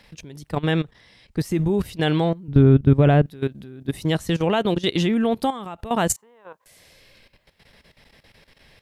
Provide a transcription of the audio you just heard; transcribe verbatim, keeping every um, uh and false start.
Je me dis quand même que c'est beau finalement de, de, voilà, de, de, de finir ces jours-là. Donc j'ai, j'ai eu longtemps un rapport assez... Euh...